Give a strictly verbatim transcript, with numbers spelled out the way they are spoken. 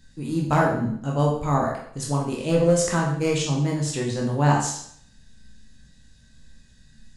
E. Barton of Oak Park is one of the ablest congregational ministers in the West.